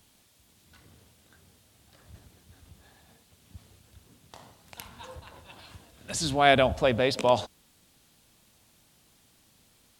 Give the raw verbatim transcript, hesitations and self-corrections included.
This is why I don't play baseball.